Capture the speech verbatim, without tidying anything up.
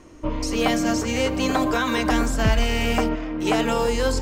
Si es así de ti nunca me cansaré y al oído